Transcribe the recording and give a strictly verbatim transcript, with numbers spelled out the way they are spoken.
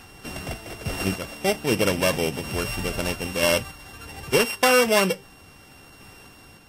Need to hopefully get a level before she does anything bad. This Fire Wand